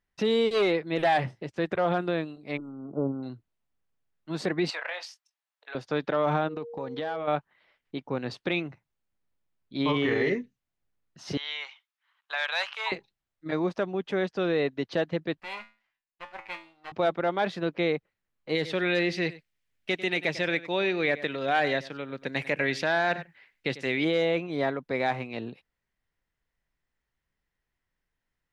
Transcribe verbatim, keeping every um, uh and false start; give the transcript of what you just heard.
Sí, mira, estoy trabajando en, en, en un servicio REST. Lo estoy trabajando con Java y con Spring. Ok. Y sí, la verdad es que me gusta mucho esto de, de ChatGPT, no porque no pueda programar, sino que eh, solo le dices qué tiene que hacer de código y ya te lo da, ya solo lo tenés que revisar, que esté bien y ya lo pegas en el,